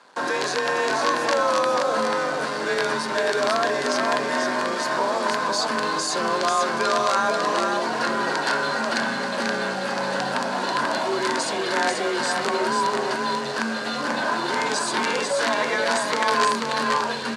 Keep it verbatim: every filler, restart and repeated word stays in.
Tem jeito, meus melhores amigos bons são ao teu lado. Por isso segue eu estou, por isso segue eu estou.